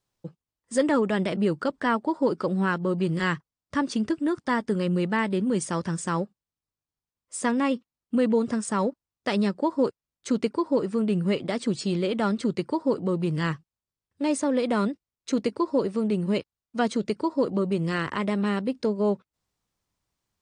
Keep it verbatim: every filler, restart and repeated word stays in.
Dẫn đầu đoàn đại biểu cấp cao Quốc hội Cộng hòa bờ biển Nga thăm chính thức nước ta từ ngày mười ba đến mười sáu tháng sáu. Sáng nay, mười bốn tháng sáu, tại nhà Quốc hội, Chủ tịch Quốc hội Vương Đình Huệ đã chủ trì lễ đón Chủ tịch Quốc hội bờ biển Nga. Ngay sau lễ đón, Chủ tịch Quốc hội Vương Đình Huệ và Chủ tịch Quốc hội bờ biển Nga Adama Bictogo